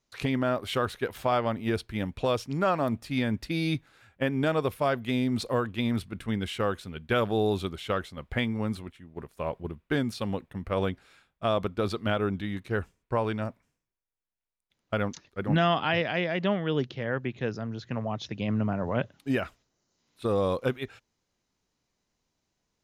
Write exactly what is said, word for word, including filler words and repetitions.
came out. The Sharks get five on E S P N Plus, none on T N T, and none of the five games are games between the Sharks and the Devils or the Sharks and the Penguins, which you would have thought would have been somewhat compelling. Uh, but does it matter, and do you care? Probably not. I don't. I don't. No, I, I, I don't really care because I'm just going to watch the game no matter what. Yeah. So I mean,